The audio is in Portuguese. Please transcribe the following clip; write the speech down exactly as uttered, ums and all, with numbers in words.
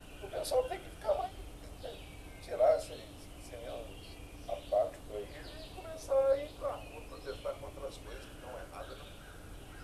O pessoal tem que ficar mais, tirar esse senhores apático aí e começar a ir pra protestar contra as coisas que estão erradas.